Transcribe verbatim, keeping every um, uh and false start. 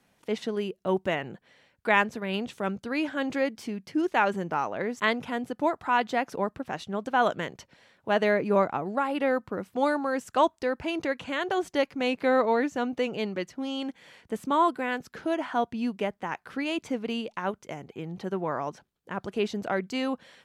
officially open. Grants range from three hundred dollars to two thousand dollars and can support projects or professional development. Whether you're a writer, performer, sculptor, painter, candlestick maker, or something in between, the small grants could help you get that creativity out and into the world. Applications are due